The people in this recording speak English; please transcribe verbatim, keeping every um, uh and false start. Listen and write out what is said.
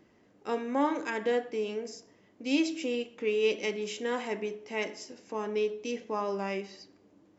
among other things these tree create additional habitats for native wildlife